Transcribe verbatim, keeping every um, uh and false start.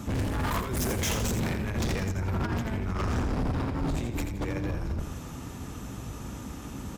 Kurz entschlossen änderte er seine Route nach Finkenwerder.